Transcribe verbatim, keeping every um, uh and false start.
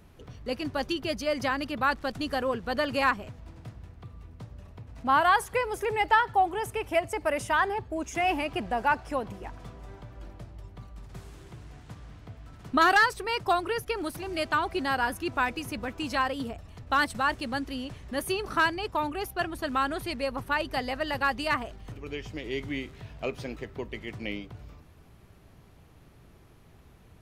लेकिन पति के जेल जाने के बाद पत्नी का रोल बदल गया है। महाराष्ट्र के मुस्लिम नेता कांग्रेस के खेल से परेशान हैं, पूछ रहे हैं कि दगा क्यों दिया। महाराष्ट्र में कांग्रेस के मुस्लिम नेताओं की नाराजगी पार्टी से बढ़ती जा रही है। पांच बार के मंत्री नसीम खान ने कांग्रेस पर मुसलमानों से बेवफाई का लेवल लगा दिया है। प्रदेश में एक भी अल्पसंख्यक को टिकट नहीं,